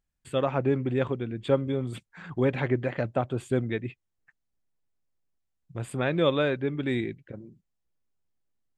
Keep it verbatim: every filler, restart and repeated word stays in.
الصراحه ديمبلي ياخد الشامبيونز ويضحك الضحكه بتاعته السمجه دي. بس مع اني والله ديمبلي كان.